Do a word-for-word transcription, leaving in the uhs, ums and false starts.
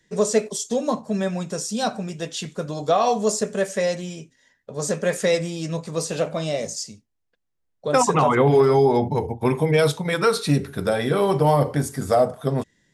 Você costuma comer muito assim a comida típica do lugar ou você prefere você prefere no que você já conhece? Quando Não, você tá. não, eu, eu, eu procuro comer as comidas típicas. Daí eu dou uma pesquisada, porque eu não